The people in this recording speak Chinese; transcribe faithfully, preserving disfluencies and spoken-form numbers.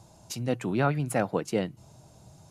型的主要运载火箭。